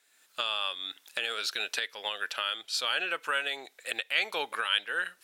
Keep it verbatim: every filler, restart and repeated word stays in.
Um, and it was going to take a longer time. So I ended up renting an angle grinder